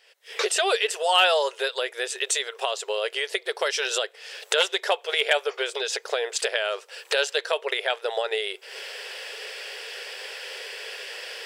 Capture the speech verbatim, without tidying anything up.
It's so it's wild that like this it's even possible. Like you think the question is like, does the company have the business it claims to have? Does the company have the money?